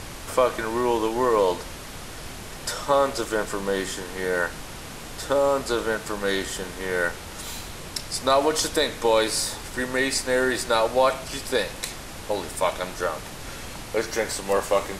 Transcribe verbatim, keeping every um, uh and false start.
fucking rule the world. Tons of information here. Tons of information here. It's not what you think, boys. Freemasonry is not what you think. Holy fuck, I'm drunk. Let's drink some more fucking